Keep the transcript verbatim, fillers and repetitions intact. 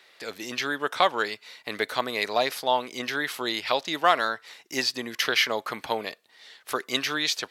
of injury recovery and becoming a lifelong injury-free, healthy runner is the nutritional component. For injuries to